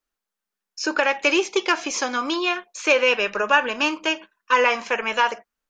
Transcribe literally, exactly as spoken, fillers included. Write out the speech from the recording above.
Su característica fisonomía se debe probablemente a la enfermedad